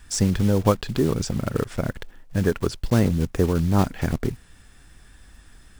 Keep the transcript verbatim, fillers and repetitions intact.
seemed to know what to do, as a matter of fact, and it was plain that they were not happy.